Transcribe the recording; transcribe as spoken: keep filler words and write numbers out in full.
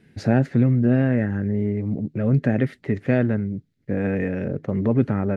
ساعات في اليوم ده يعني م- لو انت عرفت فعلا آه، تنضبط على